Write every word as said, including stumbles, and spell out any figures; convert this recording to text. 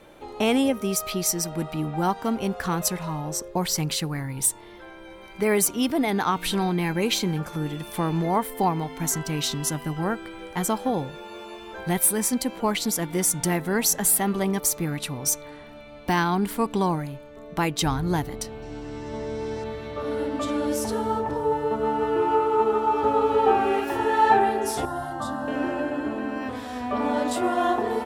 Any of these pieces would be welcome in concert halls or sanctuaries. There is even an optional narration included for more formal presentations of the work as a whole. Let's listen to portions of this diverse assembling of spirituals, Bound for Glory by John Levitt. I'm just a poor, fair and stranger, a traveling